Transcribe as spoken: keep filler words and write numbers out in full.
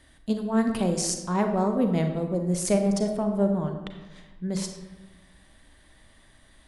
In one case, I well remember when the senator from Vermont, Mister